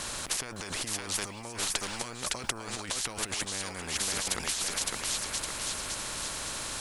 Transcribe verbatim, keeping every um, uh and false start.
said that he was the most unutterably selfish man in existence.